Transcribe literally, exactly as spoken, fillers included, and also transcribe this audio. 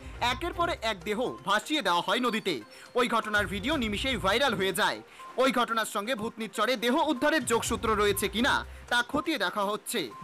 একের পরে এক দেহ ভাসিয়ে দেওয়া হয় নদীতে। ওই ঘটনার ভিডিও নিমিষেই ভাইরাল হয়ে যায়। ওই ঘটনার সঙ্গে ভূতনির চরে দেহ উদ্ধারের যোগসূত্র রয়েছে কিনা তা খতিয়ে দেখা হচ্ছে।